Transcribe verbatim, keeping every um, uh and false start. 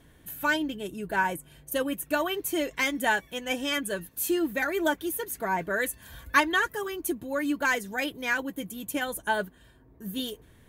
finding it, you guys. So it's going to end up in the hands of two very lucky subscribers. I'm not going to bore you guys right now with the details of the